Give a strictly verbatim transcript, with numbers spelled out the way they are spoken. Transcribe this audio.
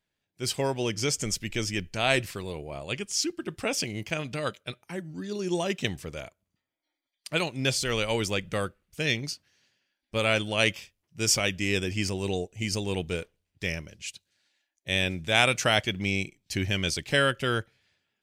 this horrible existence because he had died for a little while. Like, it's super depressing and kind of dark, and I really like him for that. I don't necessarily always like dark things, but I like this idea that he's a little he's a little bit damaged. And that attracted me to him as a character.